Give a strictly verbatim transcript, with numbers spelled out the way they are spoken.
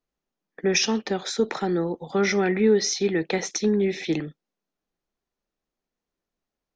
Le chanteur soprano rejoint lui aussi le casting du film.